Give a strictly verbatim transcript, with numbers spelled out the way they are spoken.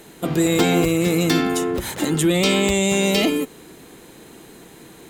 Binge and drink.